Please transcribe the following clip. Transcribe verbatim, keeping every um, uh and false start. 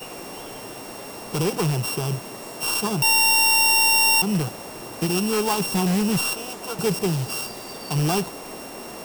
But Abraham said, Son, remember that in your lifetime you received your good things, and like